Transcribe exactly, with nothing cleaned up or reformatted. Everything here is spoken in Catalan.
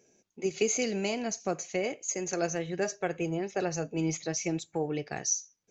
Difícilment es pot fer sense les ajudes pertinents de les administracions públiques.